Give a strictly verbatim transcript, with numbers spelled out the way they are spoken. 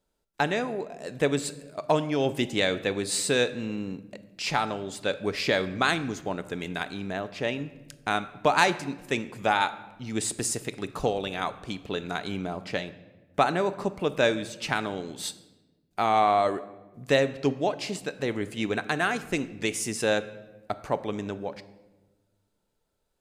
I know there was, on your video, there was certain channels that were shown. Mine was one of them in that email chain. Um, but I didn't think that you were specifically calling out people in that email chain. But I know a couple of those channels are, they're the watches that they review. And, and I think this is a, a problem in the watch